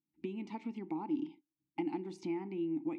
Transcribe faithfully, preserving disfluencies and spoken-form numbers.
being in touch with your body and understanding what